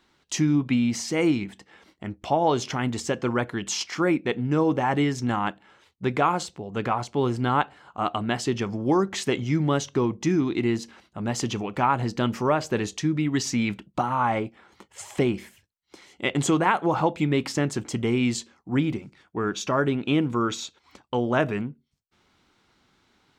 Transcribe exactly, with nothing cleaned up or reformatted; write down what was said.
to be saved. And Paul is trying to set the record straight that no, that is not the gospel. The gospel is not a message of works that you must go do. It is a message of what God has done for us that is to be received by faith. And so that will help you make sense of today's reading. We're starting in verse eleven.